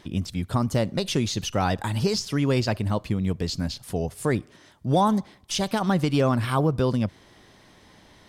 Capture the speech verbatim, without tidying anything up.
interview content, make sure you subscribe. And here's three ways I can help you in your business for free. One, check out my video on how we're building a